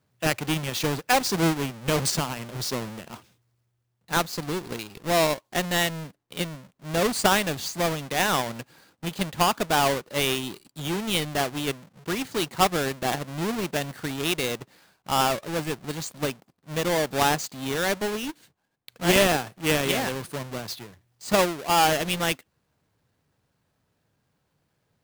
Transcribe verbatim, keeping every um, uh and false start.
academia shows absolutely no sign of slowing down. Absolutely. Well, and then in no sign of slowing down, we can talk about a union that we had briefly covered that had newly been created. Uh, was it just like middle of last year, I believe? Right? Yeah, yeah, yeah, yeah. They were formed last year. So, uh, I mean, like,